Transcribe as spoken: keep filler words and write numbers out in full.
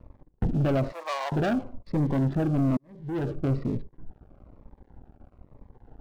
De la seva obra se'n conserven només dues peces.